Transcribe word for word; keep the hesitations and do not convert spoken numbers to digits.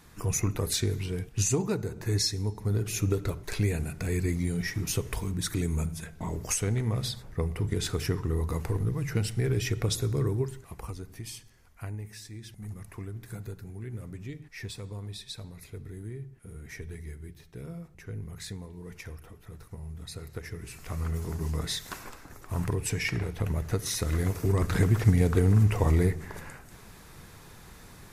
კონსულტაციებზე. ზოგადად ეს იმოქმედებს სუდათა მთლიანად აი რეგიონში უსაფრთხოების კლიმატზე. აუხსენი მას, რომ თუ კი ეს ხელშეკრულება გაფორმდება, ჩვენს მიერ ეს შეფასდება როგორც აფხაზეთის ანექსიის მიმართულებით გადადგმული ნაბიჯი შესაბამისი სამართლებრივი შედეგებით და ჩვენ მაქსიმალურად ჩავთავთ, რა თქმა უნდა, საერთაშორისო თანამეგობრობას ამ პროცესში, რათა მათაც ძალიან ყურადღებით მიადევნონ თვალე